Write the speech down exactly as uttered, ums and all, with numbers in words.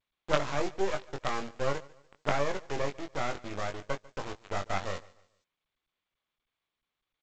چڑھائی کے اختتام پر شاعر قلعے کی چار دیواری تک پہنچ جاتا ہے۔